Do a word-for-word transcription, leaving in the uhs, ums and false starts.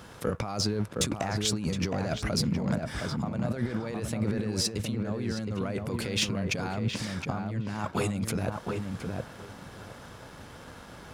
for a positive, for to positive, actually enjoy to that actually present enjoy moment. That present um, another good way um, to think of it is if you know you're in the right vocation or job, um, you're not waiting for that. Waiting for that.